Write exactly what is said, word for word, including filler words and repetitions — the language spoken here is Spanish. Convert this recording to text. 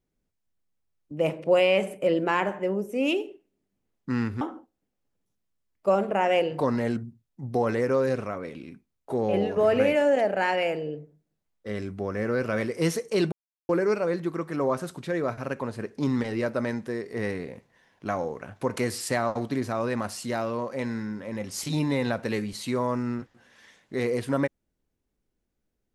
Después el Mar de Debussy, uh-huh. ¿no? Con Ravel. Con el bolero de Ravel. El bolero de Ravel. El bolero de Ravel. Es el bolero de Ravel, yo creo que lo vas a escuchar y vas a reconocer inmediatamente eh, la obra, porque se ha utilizado demasiado en, en el cine, en la televisión. Eh, es una